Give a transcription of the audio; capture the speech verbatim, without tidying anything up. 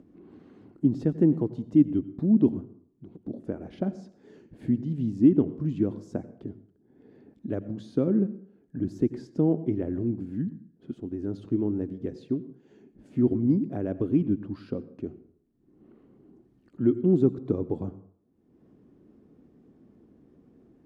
Une certaine quantité de poudre, donc pour faire la chasse, fut divisée dans plusieurs sacs. La boussole, le sextant et la longue-vue, ce sont des instruments de navigation, furent mis à l'abri de tout choc. Le onze octobre,